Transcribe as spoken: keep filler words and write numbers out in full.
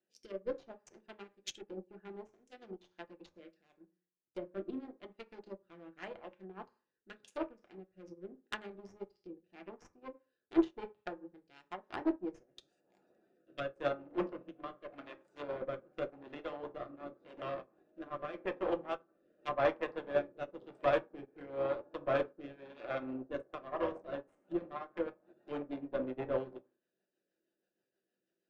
der Wirtschaftsinformatikstudent Johannes und seine Mitstreiter gestellt haben. Der von ihnen entwickelte Brauereiautomat macht Fotos einer Person, analysiert den Kleidungsstil und schlägt basierend darauf eine Biersorte. Weil es ja einen Unterschied macht, ob man jetzt äh, beispielsweise eine Lederhose anhat oder eine Hawaii-Kette umhat. Hawaii-Kette wäre ein klassisches Beispiel für zum Beispiel ähm, Desperados als Biermarke und gegen dann die Lederhose.